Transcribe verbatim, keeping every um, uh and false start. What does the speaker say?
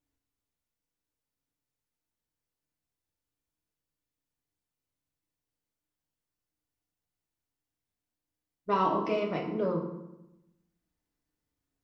Rồi ok vậy cũng được.